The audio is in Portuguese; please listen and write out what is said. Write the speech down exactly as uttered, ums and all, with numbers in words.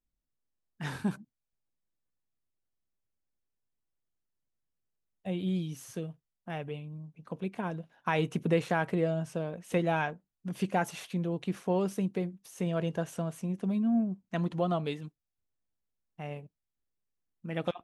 É isso. É bem, bem complicado. Aí, tipo, deixar a criança, sei lá, ficar assistindo o que for sem, pe- sem orientação assim, também não é muito bom não mesmo. É melhor.